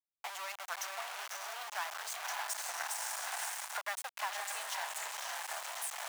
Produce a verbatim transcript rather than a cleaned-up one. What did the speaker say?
and joined over twenty-eight million drivers who trust Progressive. Progressive Casualty Insurance Company and Affiliates.